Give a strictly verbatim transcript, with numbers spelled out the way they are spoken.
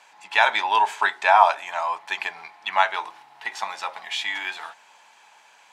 you got to be a little freaked out, you know, thinking you might be able to pick some of these up in your shoes or